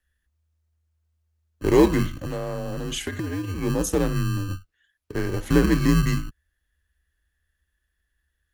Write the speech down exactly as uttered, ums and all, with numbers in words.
يا راجل انا انا مش فاكر غير مثلا آه، افلام الليمبي.